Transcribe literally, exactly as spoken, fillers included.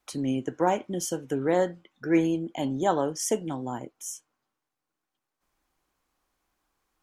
to me the brightness of the red, green, and yellow signal lights.